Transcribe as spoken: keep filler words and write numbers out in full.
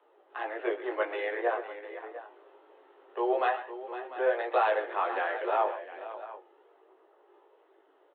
อ่านหนังสือพิมพ์วันนี้หรือยังรู้ไหมเรื่องนั้นกลายเป็นข่าวใหญ่แล้ว